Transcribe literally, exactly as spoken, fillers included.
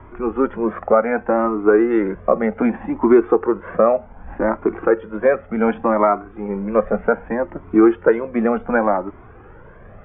Nos últimos quarenta anos aí, aumentou em cinco vezes sua produção, certo? Ele sai de duzentos milhões de toneladas em mil novecentos e sessenta e hoje está em um bilhão de toneladas.